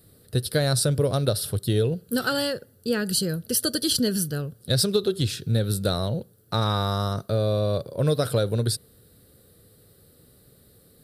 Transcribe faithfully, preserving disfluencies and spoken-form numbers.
Teďka já jsem pro Anda sfotil. No ale jak, že jo? Ty jsi to totiž nevzdal. Já jsem to totiž nevzdal a uh, ono takhle, ono by